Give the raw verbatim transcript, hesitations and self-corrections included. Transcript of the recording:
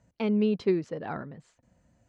And me too, said Aramis.